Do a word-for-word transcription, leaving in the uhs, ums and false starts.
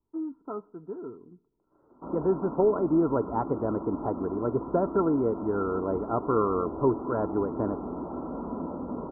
What are you supposed to do? Yeah, there's this whole idea of, like, academic integrity, like, especially at your, like, upper postgraduate kind of